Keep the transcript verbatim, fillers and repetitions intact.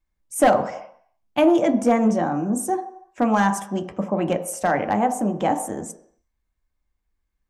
So, any addendums from last week before we get started? I have some guesses.